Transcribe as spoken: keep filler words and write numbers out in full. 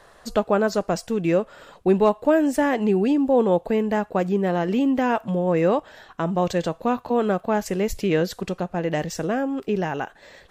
tutakuwa nazo hapa studio. Wimbo wa kwanza ni wimbo unaokwenda kwa jina la Linda Moyo ambao utaitwa kwako na kwa Celestials kutoka pale Dar es Salaam Ilala.